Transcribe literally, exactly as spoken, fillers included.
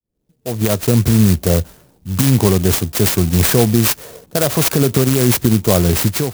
O viață împlinită, dincolo de succesul din showbiz, care a fost călătoria ei spirituală și ce o